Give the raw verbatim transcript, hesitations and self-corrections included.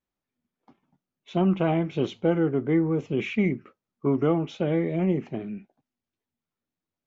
Sometimes it's better to be with the sheep, who don't say anything.